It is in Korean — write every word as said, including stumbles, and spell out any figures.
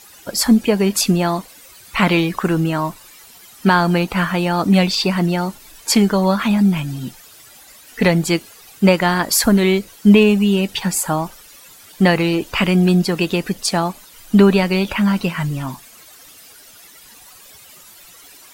손뼉을 치며 발을 구르며 마음을 다하여 멸시하며 즐거워하였나니 그런즉 내가 손을 내 위에 펴서 너를 다른 민족에게 붙여 노략을 당하게 하며